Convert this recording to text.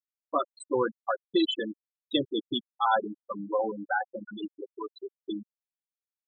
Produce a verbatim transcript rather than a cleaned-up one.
But storage partition simply keeps items from rolling back underneath the source of feed.